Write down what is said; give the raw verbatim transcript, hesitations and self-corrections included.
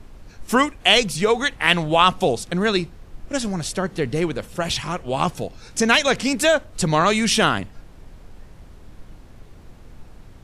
Fruit, eggs, yogurt, and waffles. And really, who doesn't want to start their day with a fresh, hot waffle? Tonight, La Quinta, tomorrow you shine.